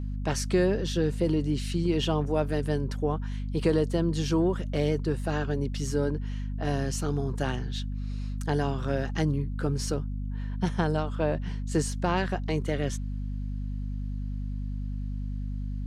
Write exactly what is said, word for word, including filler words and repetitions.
parce que je fais le défi J'envoie vingt vingt-trois et que le thème du jour est de faire un épisode euh, sans montage. Alors, euh, à nu, comme ça. Alors, euh, c'est super intéressant.